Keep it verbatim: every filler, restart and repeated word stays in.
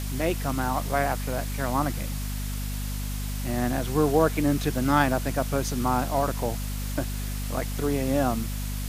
may come out right after that Carolina game. And as we're working into the night, I think I posted my article like three A M